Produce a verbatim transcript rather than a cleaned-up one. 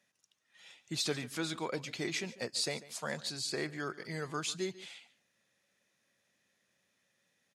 He studied physical education at Saint Francis Xavier University